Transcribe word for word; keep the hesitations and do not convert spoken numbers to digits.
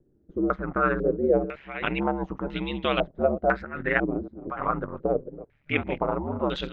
Son las centrales del día, animan en su crecimiento a las plantas aldeadas, van derrotando. Tiempo para el mundo de ser